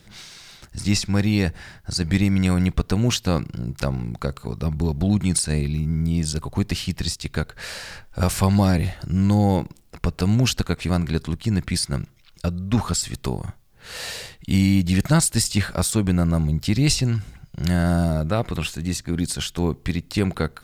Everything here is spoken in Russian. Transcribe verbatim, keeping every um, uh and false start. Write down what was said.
Здесь Мария забеременела не потому, что там, как там была блудница, или не из-за какой-то хитрости, как Фомарь, но потому что, как в Евангелии от Луки написано, от Духа Святого. И девятнадцатый стих особенно нам интересен, да, потому что здесь говорится, что перед тем, как